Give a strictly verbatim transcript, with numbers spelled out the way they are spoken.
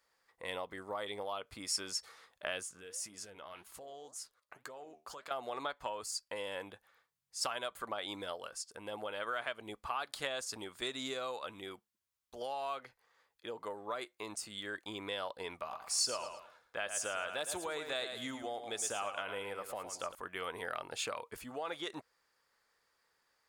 and I'll be writing a lot of pieces as the season unfolds. Go click on one of my posts and sign up for my email list. And then whenever I have a new podcast, a new video, a new blog, it'll go right into your email inbox. So that's uh, that's, that's a way, way that, that you won't miss out on any of the fun stuff we're doing here on the show. If you want to get in